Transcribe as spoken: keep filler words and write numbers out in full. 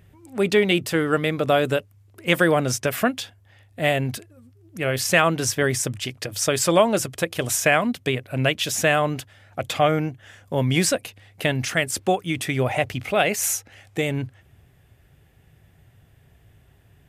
We do need to remember, though, that everyone is different and, you know, sound is very subjective. So, so long as a particular sound, be it a nature sound, a tone or music, can transport you to your happy place, then